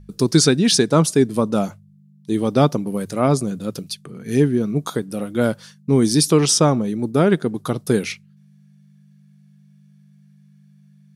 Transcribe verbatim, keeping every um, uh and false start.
то ты садишься, и там стоит вода. И вода там бывает разная, да, там типа Evian, ну, какая-то дорогая. Ну, и здесь то же самое. Ему дали как бы кортеж.